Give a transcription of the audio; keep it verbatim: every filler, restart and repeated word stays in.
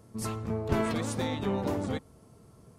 O suicídio, o suicídio.